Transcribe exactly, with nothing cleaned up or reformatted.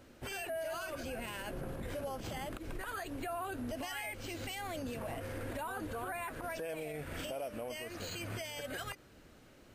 How many dogs do you have? The wolf said. Not like dogs. The better two failing you with. Dog crap right Sammy, there. Shut up. No one's listening. She said.